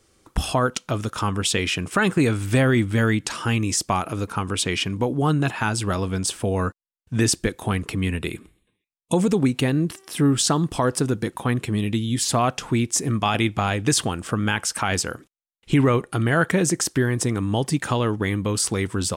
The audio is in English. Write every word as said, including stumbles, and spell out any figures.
part of the conversation. Frankly, a very, very tiny spot of the conversation, but one that has relevance for this Bitcoin community. Over the weekend, through some parts of the Bitcoin community, you saw tweets embodied by this one from Max Keiser. He wrote, "America is experiencing a multicolor rainbow slave result.